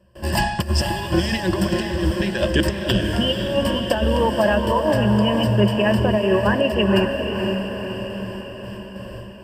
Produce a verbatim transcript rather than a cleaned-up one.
Un saludo para todos y muy en especial para Giovanni, que me